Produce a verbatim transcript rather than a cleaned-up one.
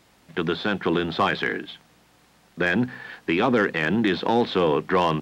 to the central incisors. Then the other end is also drawn